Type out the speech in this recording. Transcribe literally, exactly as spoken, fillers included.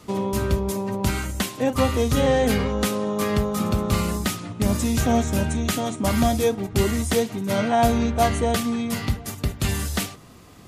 Et protéger. Yon ti chance, yon ti chance, maman de pour policier qui dans la rue qu'a servi.